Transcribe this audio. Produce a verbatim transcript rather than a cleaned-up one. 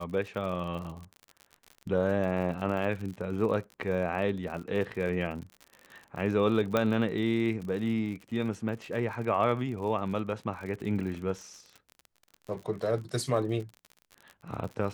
يا باشا، ده انا عارف انت ذوقك عالي على الاخر يعني. عايز اقول لك بقى ان انا ايه بقالي كتير ما سمعتش اي حاجه عربي، هو عمال بسمع حاجات انجليش بس. طب كنت قاعد بتسمع لمين؟ قعدت